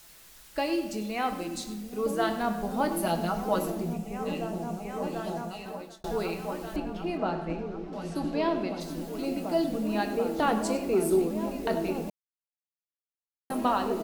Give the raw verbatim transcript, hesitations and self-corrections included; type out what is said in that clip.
ਕਈ ਜ਼ਿਲ੍ਹਿਆਂ ਵਿੱਚ ਰੋਜ਼ਾਨਾ ਬਹੁਤ ਜ਼ਿਆਦਾ ਪੋਜ਼ਿਟਿਵਿਟੀ ਹੋਏ ਤਿੱਖੇ ਵਾਧੇ, ਸੂਬਿਆਂ ਵਿੱਚ ਕਲੀਨਿਕਲ ਬੁਨਿਆਦੀ ਢਾਂਚੇ ਤੇ ਜ਼ੋਰ ਅਤੇ ਸੰਭਾਲ